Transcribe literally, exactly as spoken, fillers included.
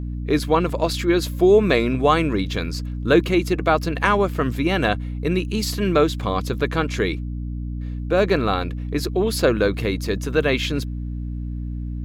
is one of Austria's four main wine regions, located about an hour from Vienna in the easternmost part of the country. Burgenland is also located to the nation's